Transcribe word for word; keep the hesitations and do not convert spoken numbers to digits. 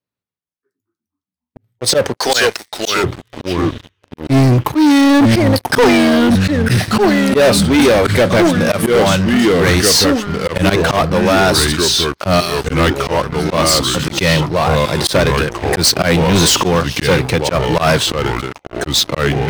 What's up with Quinn? What's up with Quinn? And Quinn, and Quinn, and Quinn. Yes, we uh, got back from the F one race, and I caught the last, uh, and I caught the last of the game live. I decided to, because I knew the score, decided to catch up live. Because I